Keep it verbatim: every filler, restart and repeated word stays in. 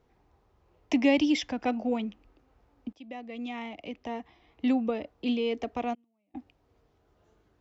Ты горишь как огонь. У тебя гоняя это Люба или это паранойя?